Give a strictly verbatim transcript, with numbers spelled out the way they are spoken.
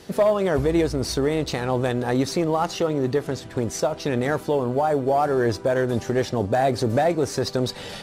Following our videos on the Serena channel, then uh, you've seen lots showing you the difference between suction and airflow and why water is better than traditional bags or bagless systems.